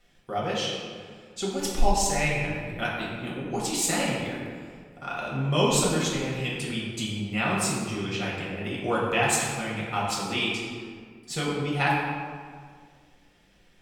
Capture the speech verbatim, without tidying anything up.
Rubbish? So what's Paul saying here? Uh, you know, what's he saying here? Uh, most understand him to be denouncing Jewish identity, or at best declaring it obsolete. So we have